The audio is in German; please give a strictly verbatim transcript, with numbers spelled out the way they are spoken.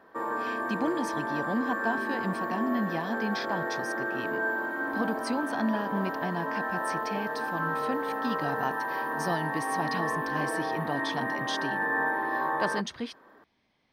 Die Bundesregierung hat dafür im vergangenen Jahr den Startschuss gegeben. Produktionsanlagen mit einer Kapazität von fünf Gigawatt sollen bis zweitausenddreißig in Deutschland entstehen. Das entspricht